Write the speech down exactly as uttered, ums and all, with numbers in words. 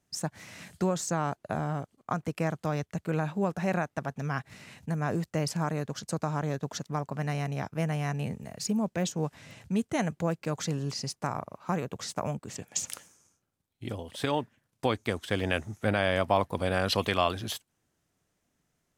Tuossa äh, Antti kertoi, että kyllä huolta herättävät nämä, nämä yhteisharjoitukset, sotaharjoitukset Valko-Venäjän ja Venäjän. Niin Simo Pesu, miten poikkeuksellisista harjoituksista on kysymys? Joo, se on poikkeuksellinen Venäjän ja Valko-Venäjän sotilaallisesta